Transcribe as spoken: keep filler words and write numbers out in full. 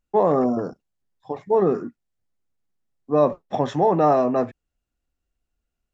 Bon, euh, franchement, le- bah, franchement, on a, on a